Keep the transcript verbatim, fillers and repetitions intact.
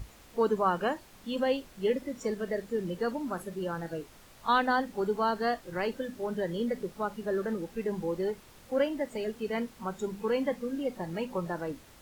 பொதுவாக இவை எடுத்துச் செல்வதற்கு மிகவும் வசதியானவை, ஆனால் பொதுவாக ரைபிள் போன்ற நீண்ட துப்பாக்கிகளுடன் ஒப்பிடும்போது குறைந்த செயல்திறன் மற்றும் குறைந்த துல்லியத்தன்மை கொண்டவை.